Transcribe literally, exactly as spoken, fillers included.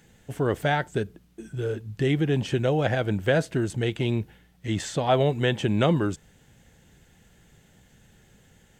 for a fact that the David and Chenoa have investors making a, so I won't mention numbers,